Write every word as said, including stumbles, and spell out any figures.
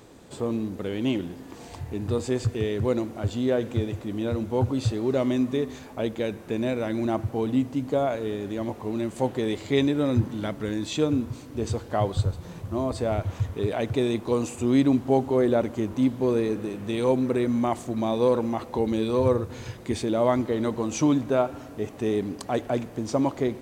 son prevenibles. Entonces, eh, bueno, allí hay que discriminar un poco y seguramente hay que tener alguna política, eh, digamos, con un enfoque de género en la prevención de esas causas, ¿no? O sea, eh, hay que deconstruir un poco el arquetipo de, de, de hombre más fumador, más comedor, que se la banca y no consulta. Este, hay, hay, pensamos que